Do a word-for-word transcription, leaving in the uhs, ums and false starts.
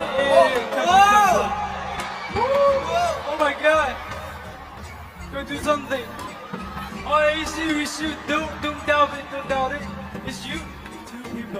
Oh my god! Go do something. Oh, it's you, it's you. Don't, don't doubt it, don't doubt it. It's you. Two people.